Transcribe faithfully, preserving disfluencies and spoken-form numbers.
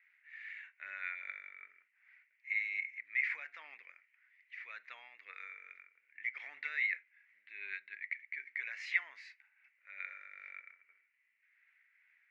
Euh, et, mais il faut attendre, il faut attendre euh, les grands deuils de, de, que, que la science euh,